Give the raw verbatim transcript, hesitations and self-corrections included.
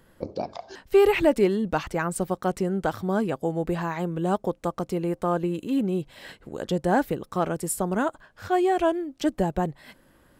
والطاقة. في رحلة البحث عن صفقات ضخمة يقوم بها عملاق الطاقة الإيطالي إيني، وجد في القارة السمراء خيارا جذابا